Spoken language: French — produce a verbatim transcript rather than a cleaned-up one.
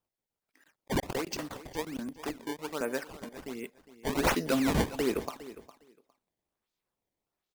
Agent Coleman découvre la version créée et décide d'en emporter les droits.